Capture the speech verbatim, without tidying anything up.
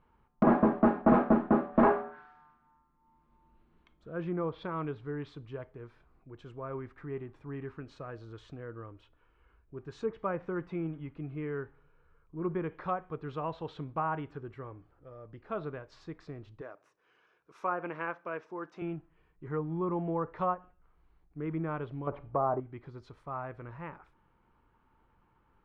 So as you know, sound is very subjective, which is why we've created three different sizes of snare drums. With the six by thirteen, you can hear a little bit of cut, but there's also some body to the drum uh, because of that six inch depth. The five and a half by fourteen, you hear a little more cut, maybe not as much body because it's a five and a half.